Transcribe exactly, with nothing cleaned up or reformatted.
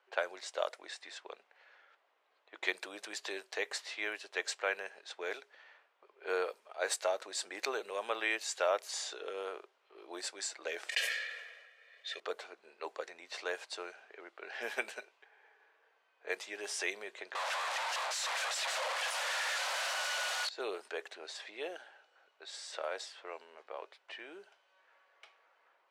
time will start with this one. You can do it with the text here, with the text spline as well. Uh, I start with middle, and normally it starts uh, with with left. So, but nobody needs left, so everybody. And here the same, you can go. So back to a sphere, a size from about two.